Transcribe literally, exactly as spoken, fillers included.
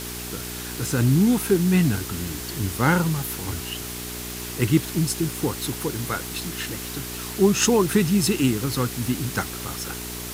dass er nur für Männer glüht, in warmer Freundschaft. Er gibt uns den Vorzug vor dem weiblichen Geschlechte, und schon für diese Ehre sollten wir ihm dankbar sein.